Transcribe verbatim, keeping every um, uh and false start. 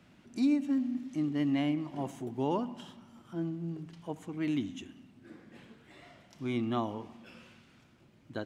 even in the name of God and of religion. We know that